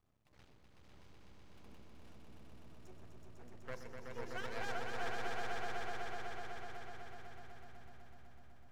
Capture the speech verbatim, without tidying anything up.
Press, press, press, press.